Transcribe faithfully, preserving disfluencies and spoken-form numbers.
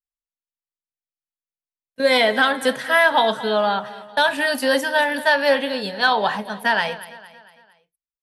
对，当时觉得太好喝了，当时就觉得就算是再为了这个饮料，我还想再来一次。